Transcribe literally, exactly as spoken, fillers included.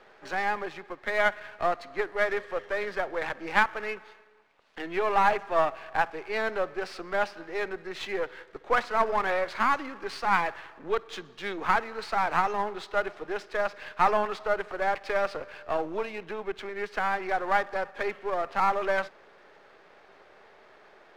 exam, as you prepare uh, to get ready for things that will be happening in your life uh, at the end of this semester, at the end of this year. The question I want to ask, how do you decide what to do? How do you decide how long to study for this test, how long to study for that test, or uh, what do you do between this time? You got to write that paper, uh, Tyler last